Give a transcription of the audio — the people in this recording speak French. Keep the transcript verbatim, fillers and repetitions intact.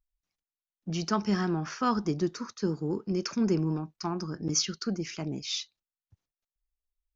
Du tempérament fort des deux tourtereaux naîtront des moments tendres mais surtout des flammèches.